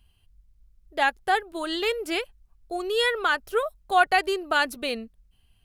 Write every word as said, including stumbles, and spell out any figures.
Doctor বললেন যে উনি আর মাত্র কটা দিন বাঁচবেন।